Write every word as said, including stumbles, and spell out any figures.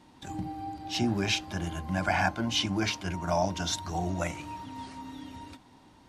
She wished that it had never happened. She wished that it would all just go away.